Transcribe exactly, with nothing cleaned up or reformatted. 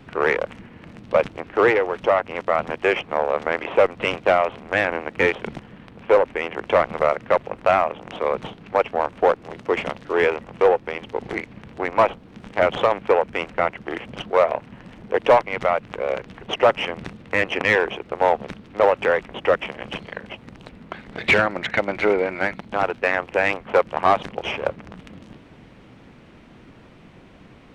Korea. But in Korea, we're talking about an additional uh, maybe seventeen thousand men. In the case of the Philippines, we're talking about a couple of thousand. So it's much more important we push on Korea than the Philippines, but we, we must have some Philippine contribution as well. They're talking about uh, construction engineers at the moment, military construction engineers. The Germans coming through, didn't they? Not a damn thing except the hospital ship.